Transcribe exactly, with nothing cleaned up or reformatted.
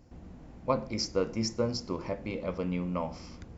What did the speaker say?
What IS The distance to Happy Avenue North